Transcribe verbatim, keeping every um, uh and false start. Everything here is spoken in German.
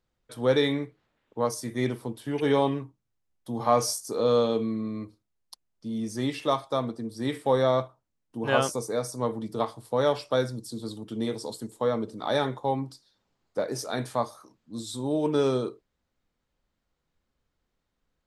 Wedding, du hast die Rede von Tyrion, du hast ähm, die Seeschlacht da mit dem Seefeuer, du Ja, hast das erste Mal, wo die Drachen Feuer speisen, beziehungsweise wo Daenerys aus dem Feuer mit den Eiern kommt. Da ist einfach so eine